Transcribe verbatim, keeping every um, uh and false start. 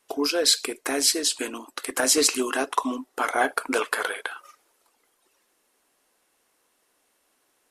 L'excusa és que t'hages venut, que t'hages lliurat com un parrac del carrer.